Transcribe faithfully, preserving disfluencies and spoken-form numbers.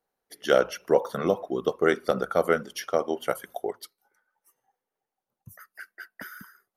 Judge Brockton Lockwood operated undercover in the Chicago Traffic Court.